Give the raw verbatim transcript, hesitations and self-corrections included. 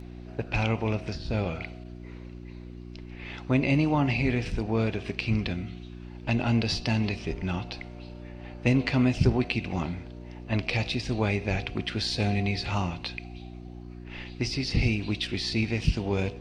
The parable of the sower. When anyone heareth the word of the kingdom, and understandeth it not, then cometh the wicked one, and catcheth away that which was sown in his heart. This is he which receiveth the word